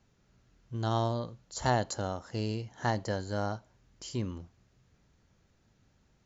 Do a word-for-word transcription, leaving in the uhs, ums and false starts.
Now that he had the team